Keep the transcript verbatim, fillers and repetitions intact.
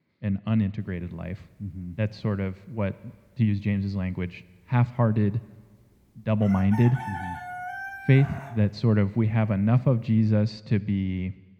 an unintegrated life. Mm-hmm. That's sort of what, to use James's language, half-hearted, double-minded mm-hmm. faith. That sort of we have enough of Jesus to be